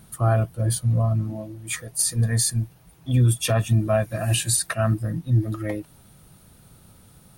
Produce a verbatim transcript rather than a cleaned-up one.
fireplace on one wall, which had seen recent use judging by the ashes crumbling in the grate.